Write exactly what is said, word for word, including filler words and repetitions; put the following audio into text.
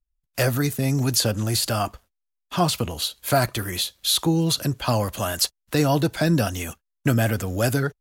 everything would suddenly stop. Hospitals, factories, schools, and power plants, they all depend on you. No matter the weather,